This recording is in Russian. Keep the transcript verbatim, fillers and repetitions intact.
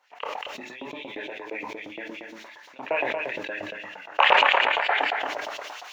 Извините, я такой не. Ну, правильно, правильно, да, да.